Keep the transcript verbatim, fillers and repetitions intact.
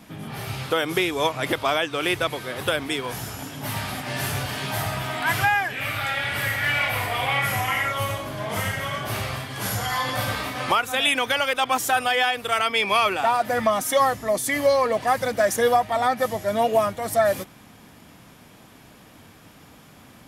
Esto es en vivo, hay que pagar dolita porque esto es en vivo. Marcelino, ¿qué es lo que está pasando allá adentro ahora mismo? Habla. Está demasiado explosivo, local treinta y seis va para adelante porque no aguantó esa...